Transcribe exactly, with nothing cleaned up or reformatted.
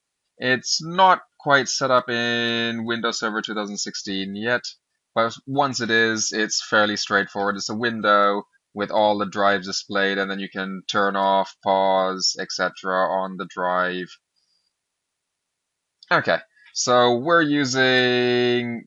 It's not quite set up in Windows Server two thousand sixteen yet, but once it is, it's fairly straightforward. It's a window with all the drives displayed, and then you can turn off, pause, et cetera on the drive. Okay, so we're using